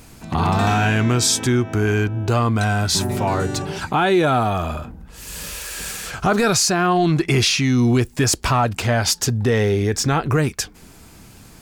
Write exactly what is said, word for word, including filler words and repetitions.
I'm a stupid, dumbass fart. I, uh... I've got a sound issue with this podcast today. It's not great.